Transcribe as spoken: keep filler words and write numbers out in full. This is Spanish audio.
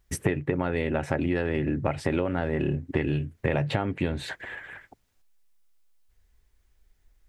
este, el tema de la salida del Barcelona del, del, de la Champions.